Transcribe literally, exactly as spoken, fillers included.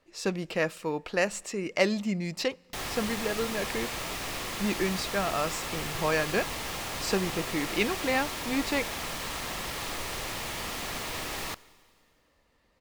så vi kan få plads til alle de nye ting, som vi bliver ved med at købe. Vi ønsker os en højere løn, så vi kan købe endnu flere nye ting.